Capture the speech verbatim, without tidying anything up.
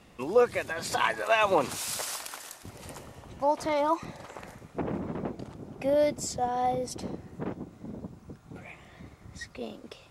Look at the size of that one. Full tail. Good sized skink.